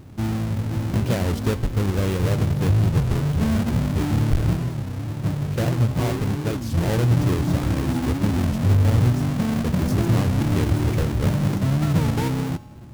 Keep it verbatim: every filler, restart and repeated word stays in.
Cows typically weigh eleven fifty to fourteen fifty pounds. Cattlemen often cut small and mature size with reduced performance, but this is not the case with our